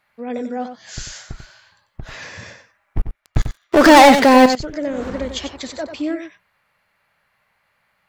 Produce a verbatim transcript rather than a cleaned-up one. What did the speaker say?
running, bro. Okay, guys, we're gonna we're gonna check just up here.